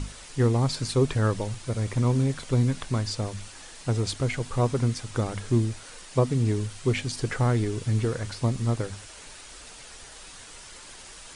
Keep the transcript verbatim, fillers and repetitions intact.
Your loss is so terrible that I can only explain it to myself as a special providence of God who, loving you, wishes to try you and your excellent mother.